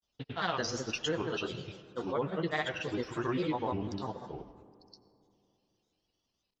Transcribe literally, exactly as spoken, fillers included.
This is the trilogy. The work manufactured for three volume novel.